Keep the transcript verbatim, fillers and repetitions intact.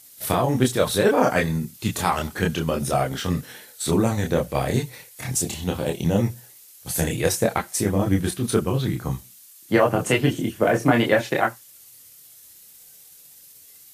Erfahrung, bist ja auch selber ein Titan, könnte man sagen. Schon so lange dabei. Kannst du dich noch erinnern, was deine erste Aktie war? Wie bist du zur Börse gekommen? Ja, tatsächlich. Ich weiß, meine erste Aktie